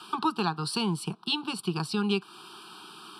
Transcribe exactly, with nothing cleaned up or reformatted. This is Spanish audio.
campos de la docencia, investigación y